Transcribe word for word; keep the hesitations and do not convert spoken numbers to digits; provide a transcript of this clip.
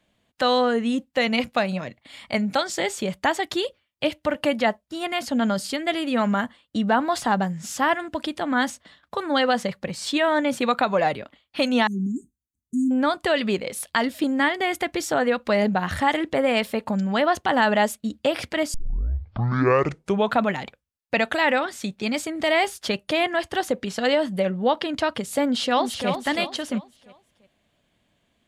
todito en español. Entonces, si estás aquí, es porque ya tienes una noción del idioma y vamos a avanzar un poquito más con nuevas expresiones y vocabulario. Genial. No te olvides, al final de este episodio puedes bajar el P D F con nuevas palabras y expresiones para tu vocabulario. Pero claro, si tienes interés, chequea nuestros episodios del Walking Talk Essentials que están hechos en